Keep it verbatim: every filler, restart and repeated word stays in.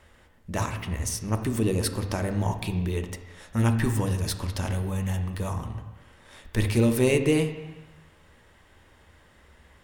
Darkness non ha più voglia di ascoltare Mockingbird, non ha più voglia di ascoltare When I'm Gone, perché lo vede